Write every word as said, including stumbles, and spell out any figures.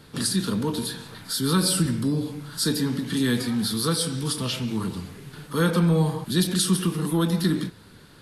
Предстоит работать, связать судьбу с этими предприятиями, связать судьбу с нашим городом. Поэтому здесь присутствуют руководители